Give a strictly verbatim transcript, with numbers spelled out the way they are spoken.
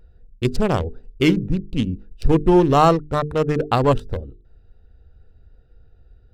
এছাড়াও এই দ্বীপটি ছোট লাল কাঁকড়াদের আবাসস্থল।